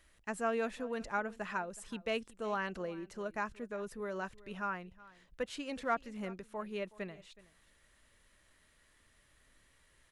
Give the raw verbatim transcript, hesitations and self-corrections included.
As Alyosha went out of the house, he begged the landlady to look after those who were left behind, but she interrupted him before he had finished.